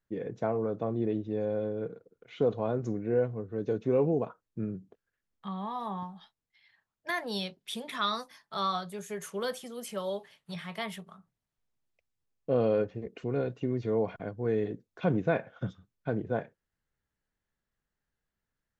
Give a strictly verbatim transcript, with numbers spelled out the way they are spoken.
也加入了当地的一些社团组织，或者说叫俱乐部吧。嗯。哦，那你平常呃，就是除了踢足球，你还干什么？呃，平除了踢足球，我还会看比赛，看比赛。